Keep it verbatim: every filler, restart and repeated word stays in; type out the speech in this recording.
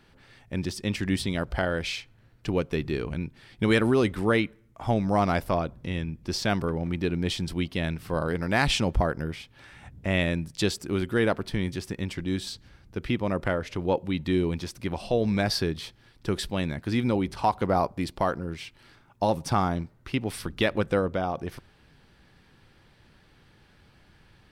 and just introducing our parish to what they do. And, you know, we had a really great home run, I thought, in December when we did a missions weekend for our international partners. And just, it was a great opportunity just to introduce the people in our parish to what we do and just to give a whole message to explain that. Because even though we talk about these partners all the time, people forget what they're about. They